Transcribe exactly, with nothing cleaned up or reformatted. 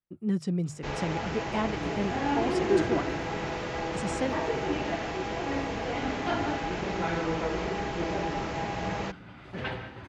Ned til mindste detalje, og det er det i den årsag, tror jeg. Altså selv...